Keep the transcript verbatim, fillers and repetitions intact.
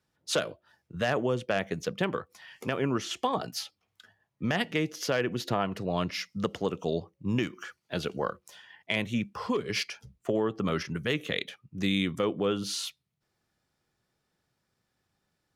So that was back in September. Now, in response, Matt Gaetz decided it was time to launch the political nuke, as it were, and he pushed for the motion to vacate. The vote was